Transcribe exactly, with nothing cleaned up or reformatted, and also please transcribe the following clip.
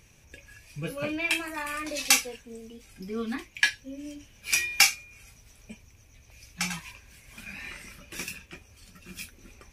मला अंड्याची चटणी देऊ ना.